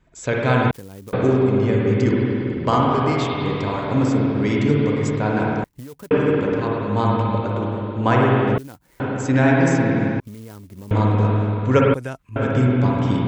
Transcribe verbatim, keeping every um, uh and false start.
ꯁꯔꯀꯥꯔꯅ ꯆꯂꯥꯏꯕ all India radio, Bangladesh Betar ꯑꯃꯁꯨꯡ ꯔꯦꯗꯤꯑꯣ ꯄꯥꯀꯤꯁꯇꯥꯟꯅ ꯌꯣꯛꯈꯠꯄꯒꯤ ꯄꯊꯥꯞ ꯃꯥꯡꯈꯤꯕ ꯑꯗꯨ ꯃꯥꯌꯣꯛꯅꯗꯨꯅ ꯁꯤꯟꯅꯥꯏꯕꯁꯤꯡꯅ ꯃꯤꯌꯥꯝꯒꯤ ꯃꯃꯥꯡꯗ ꯄꯨꯔꯛꯄꯗ ꯃꯇꯦꯡ ꯄꯥꯡꯈꯤ꯫